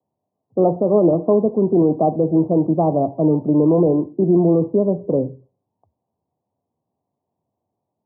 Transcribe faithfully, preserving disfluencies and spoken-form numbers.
La segona fou de continuïtat desincentivada en un primer moment i d'involució després.